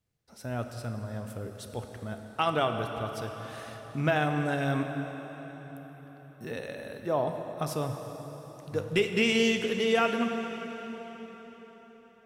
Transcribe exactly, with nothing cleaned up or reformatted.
Sen är det alltid sen när man jämför sport med andra arbetsplatser. Men eh, ja, alltså det, det, det är ju aldrig någon